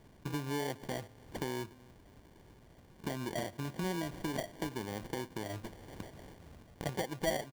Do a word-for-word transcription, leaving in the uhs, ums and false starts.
the water to then the earth. And you can almost see that figure there, so clear. And at the